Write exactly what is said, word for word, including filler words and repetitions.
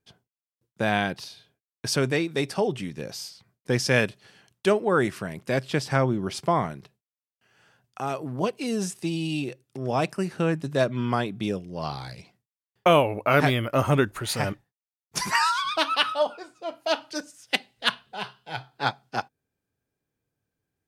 that, so they, they told you this. They said, don't worry, Frank, that's just how we respond. Uh, what is the likelihood that that might be a lie? Oh, I ha- mean, a hundred percent. I was about to say.